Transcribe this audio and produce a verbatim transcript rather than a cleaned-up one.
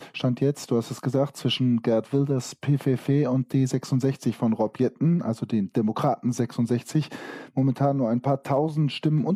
Stand jetzt, du hast es gesagt, zwischen Geert Wilders P V V und D sechsundsechzig von Rob Jetten, also den Demokraten sechsundsechzig, momentan nur ein paar tausend Stimmen